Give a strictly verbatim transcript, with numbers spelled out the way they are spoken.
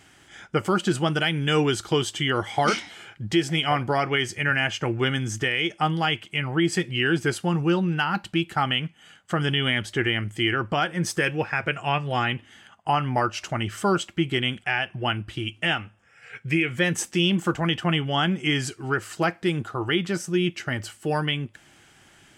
The first is one that I know is close to your heart. Disney on Broadway's International Women's Day. Unlike in recent years, this one will not be coming from the New Amsterdam Theater, but instead will happen online on March twenty-first, beginning at one p.m. The event's theme for twenty twenty-one is Reflecting Courageously, Transforming.